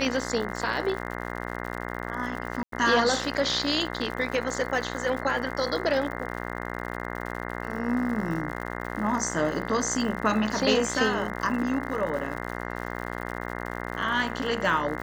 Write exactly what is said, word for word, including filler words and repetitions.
fez assim, sabe? Ai, que fantástico. E ela fica chique, porque você pode fazer um quadro todo branco. Hum, nossa, eu tô assim, com a minha cabeça sim, sim. a mil por hora. Ai, que legal.